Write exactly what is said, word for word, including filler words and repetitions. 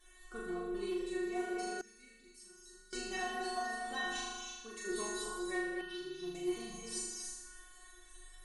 Could not believe it in reality, revealed itself to Tina as a flash, which was also a revelation in many things.